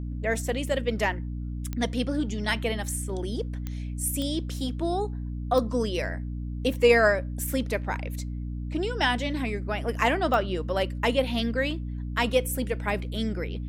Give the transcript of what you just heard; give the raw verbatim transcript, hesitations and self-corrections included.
there are studies that have been done that people who do not get enough sleep see people uglier if they're sleep deprived. Can you imagine how you're going, like, I don't know about you, but like I get hangry, I get sleep deprived angry.